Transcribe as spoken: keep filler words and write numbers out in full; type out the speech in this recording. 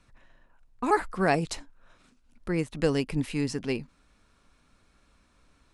Arkwright, breathed Billy confusedly.